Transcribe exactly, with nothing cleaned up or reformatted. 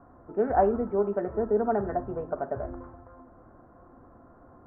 கீழ் ஐந்து ஜோடிகளுக்கு திருமணம் நடத்தி வைக்கப்பட்டது.